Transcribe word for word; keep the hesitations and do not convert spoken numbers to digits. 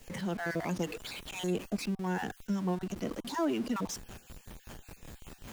cover. I was like, hey, if you want, um, when we get to like Cali, you can also